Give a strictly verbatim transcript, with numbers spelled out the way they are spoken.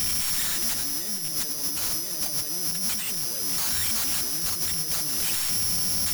Manuel devient alors destiné à la compagnie British Airways, une entreprise étrangère.